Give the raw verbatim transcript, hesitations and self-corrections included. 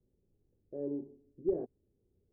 And yeah,